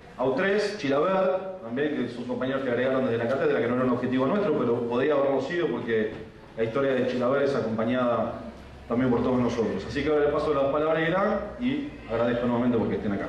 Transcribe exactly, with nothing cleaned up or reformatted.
AUTRES, Chilaver, también, que son compañeros que agregaron desde la cátedra, que no era un objetivo nuestro, pero podía haberlo sido porque la historia de Chilaver es acompañada también por todos nosotros. Así que ahora le paso la palabra a Irán y agradezco nuevamente porque estén acá.